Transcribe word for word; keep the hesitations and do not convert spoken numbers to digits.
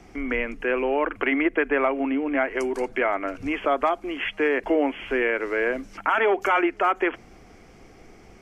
primite de la Uniunea Europeană. Ni s-a dat niște conserve, are o calitate